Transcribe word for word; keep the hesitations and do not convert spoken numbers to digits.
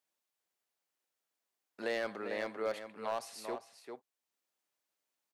Lembro, lembro. Eu acho que, nossa, se eu, se eu